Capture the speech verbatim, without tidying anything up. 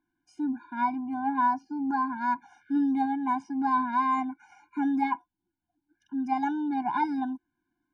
Subhanallah, subhanallah, subhanallah, hamzah, hamzah lam ber alam